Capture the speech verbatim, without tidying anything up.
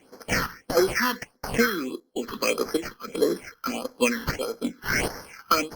I had two autobiographies, I believe, uh, one in Slogan. Um,